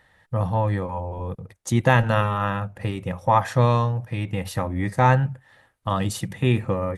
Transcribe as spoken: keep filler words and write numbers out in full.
然后有鸡蛋呐、配一点花生，配一点小鱼干啊，一起配合